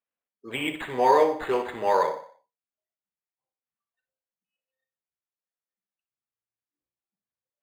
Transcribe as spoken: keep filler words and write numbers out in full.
Leave tomorrow till tomorrow.